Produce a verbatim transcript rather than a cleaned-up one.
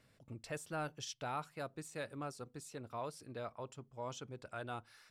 Und Tesla stach ja bisher immer so ein bisschen raus in der Autobranche mit einer